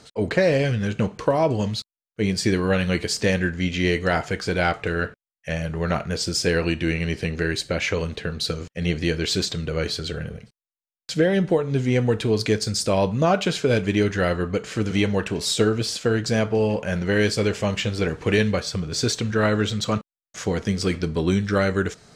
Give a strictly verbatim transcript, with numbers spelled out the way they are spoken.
okay. I mean, there's no problems, but you can see that we're running like a standard V G A graphics adapter, and we're not necessarily doing anything very special in terms of any of the other system devices or anything. It's very important the VMware Tools gets installed, not just for that video driver, but for the VMware Tools service, for example, and the various other functions that are put in by some of the system drivers and so on, for things like the Balloon driver to